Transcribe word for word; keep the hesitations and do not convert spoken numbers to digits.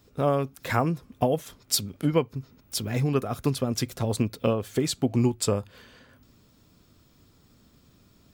äh, kann auf z- über zweihundertachtundzwanzigtausend äh, Facebook-Nutzer